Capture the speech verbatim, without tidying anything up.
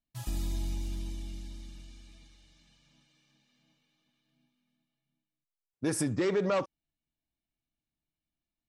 This is David Meltzer.